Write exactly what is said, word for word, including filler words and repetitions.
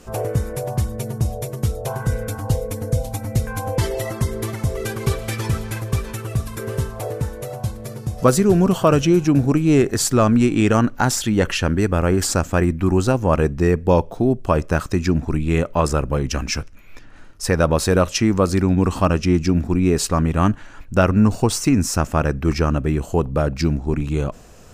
وزیر امور خارجه جمهوری اسلامی ایران عصر یکشنبه برای سفری دو روزه وارد باکو پایتخت جمهوری آذربایجان شد. سید عباس عراقچی وزیر امور خارجه جمهوری اسلامی ایران در نخستین سفر دو جانبه خود به جمهوری